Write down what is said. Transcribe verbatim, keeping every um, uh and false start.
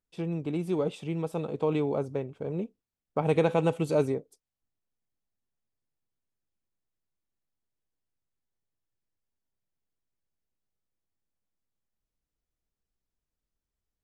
عشرين انجليزي و20 مثلا ايطالي واسباني، فاهمني؟ فاحنا كده خدنا فلوس ازيد.